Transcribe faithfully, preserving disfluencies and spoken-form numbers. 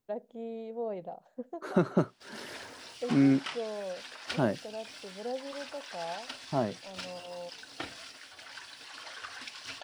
ラッキーボーイだ。え、うん、結構、なはい。んかだってブラジルとか、はい。あの、